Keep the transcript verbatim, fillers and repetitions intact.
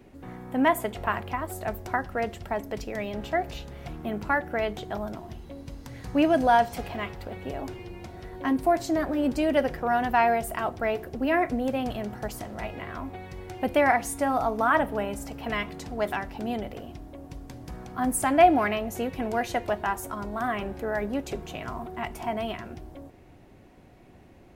the Message podcast of Park Ridge Presbyterian Church in Park Ridge, Illinois. We would love to connect with you. Unfortunately, due to the coronavirus outbreak, we aren't meeting in person right now, but there are still a lot of ways to connect with our community. On Sunday mornings, you can worship with us online through our YouTube channel at ten a.m.